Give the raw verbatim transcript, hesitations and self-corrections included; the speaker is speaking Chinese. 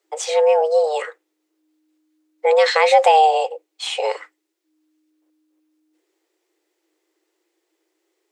那其实没有意义啊，人家还是得学。